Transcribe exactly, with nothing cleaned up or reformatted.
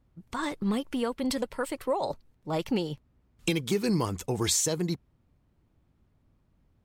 but might be open to the perfect role, like me. In a given month, over seventy